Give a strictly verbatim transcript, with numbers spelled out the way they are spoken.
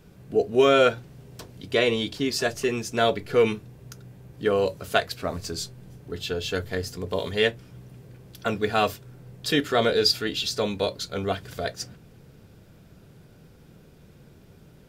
what were your gain and E Q settings now become your effects parameters, which are showcased on the bottom here. And we have two parameters for each your Stompbox and rack effect.